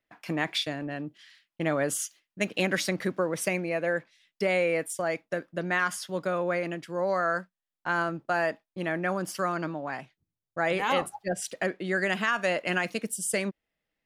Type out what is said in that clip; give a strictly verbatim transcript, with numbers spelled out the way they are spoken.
connection. And, you know, as I think Anderson Cooper was saying the other day, it's like the, the masks will go away in a drawer, um, but, you know, no one's throwing them away, right? No. It's just, uh, you're going to have it. And I think it's the same